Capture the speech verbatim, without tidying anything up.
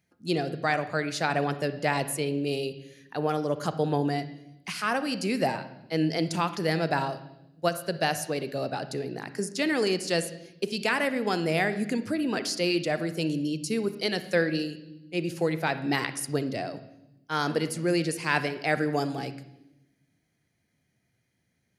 you know, the bridal party shot. I want the dad seeing me. I want a little couple moment. How do we do that? And, and talk to them about what's the best way to go about doing that? Because generally it's just, if you got everyone there, you can pretty much stage everything you need to within a thirty, maybe forty-five max window. Um, but it's really just having everyone like